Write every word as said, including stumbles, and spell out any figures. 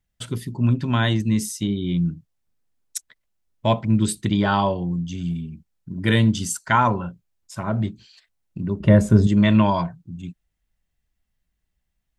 Acho que eu fico muito mais nesse pop industrial de grande escala, sabe? Do que essas de menor, de